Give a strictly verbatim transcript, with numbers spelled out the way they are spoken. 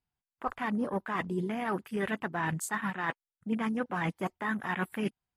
พวกท่านมีโอกาสดีแล้วที่รัฐบาลสหรัฐมีนโยบายจัดตั้งอาราเฟด